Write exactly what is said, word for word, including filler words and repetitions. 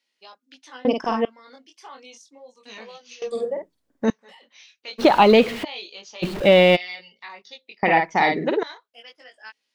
Ya bir tane kahramana bir tane ismi olur falan diye böyle. Peki Alexey, eee, şey, eee, erkek bir karakterdi, değil mi? Evet, evet. Er